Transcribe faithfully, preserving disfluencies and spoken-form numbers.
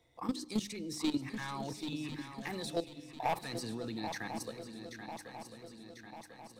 I'm just interested in seeing how he and this whole offense is really going to translate.